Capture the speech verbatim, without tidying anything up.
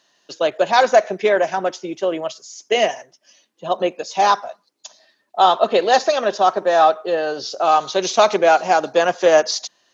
It's like, but how does that compare to how much the utility wants to spend to help make this happen? Um, okay, last thing I'm going to talk about is, um, so I just talked about how the benefits